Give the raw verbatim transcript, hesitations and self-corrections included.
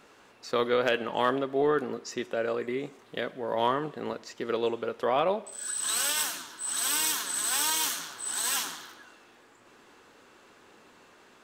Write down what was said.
So I'll go ahead and arm the board and let's see if that L E D, yep, we're armed, and let's give it a little bit of throttle.